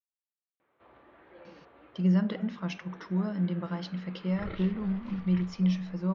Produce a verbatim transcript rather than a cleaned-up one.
Die gesamte Infrastruktur in den Bereichen Verkehr, Bildung und medizinische Versorgung